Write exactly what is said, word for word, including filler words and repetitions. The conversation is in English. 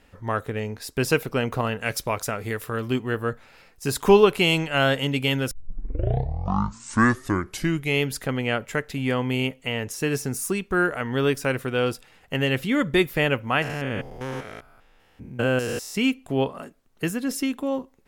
marketing. Specifically, I'm calling Xbox out here for Loot River. It's this cool looking uh, indie game that's fifth or two games coming out, Trek to Yomi and Citizen Sleeper. I'm really excited for those. And then if you're a big fan of my the sequel, is it a sequel?